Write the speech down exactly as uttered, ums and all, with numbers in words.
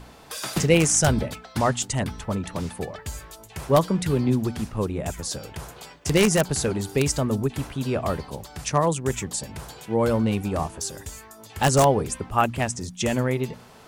Today is Sunday, March tenth, twenty twenty-four. Welcome to a new Wikipedia episode. Today's episode is based on the Wikipedia article, Charles Richardson, Royal Navy Officer. As always, the podcast is generated